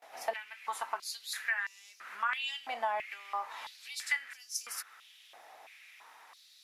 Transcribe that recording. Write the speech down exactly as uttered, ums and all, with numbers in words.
Salamat po sa pag-subscribe. Marion Menardo, Christian Francisco.